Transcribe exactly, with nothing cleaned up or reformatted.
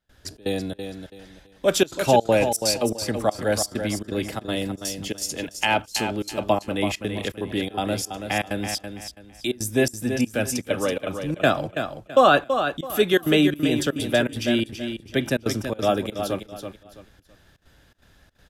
has been, been let's just let's call, just it, call it a work in progress, to be really kind, kind just an absolute abomination, abomination if we're being honest. honest. And, and is this the defense to get right of? No. no. But, but you figure maybe in terms of energy, Big Ten doesn't play a lot of games on